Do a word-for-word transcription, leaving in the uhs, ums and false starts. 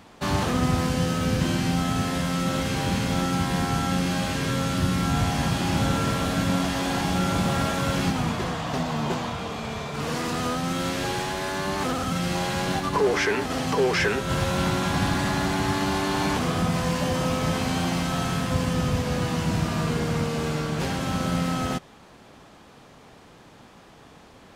Caution, caution.